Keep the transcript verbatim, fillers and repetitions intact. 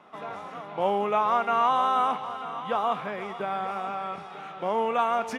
مولانا يا حيدر مولا